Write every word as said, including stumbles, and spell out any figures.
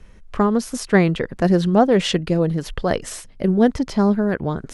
promised the stranger that his mother should go in his place, and went to tell her at once.